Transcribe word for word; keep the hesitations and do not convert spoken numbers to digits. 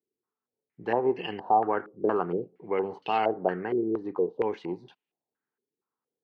David and Howard Bellamy were inspired by many musical sources.